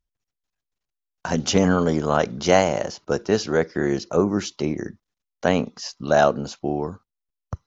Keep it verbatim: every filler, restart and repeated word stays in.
I generally like jazz, but this record is oversteered. Thanks, Loudon swore.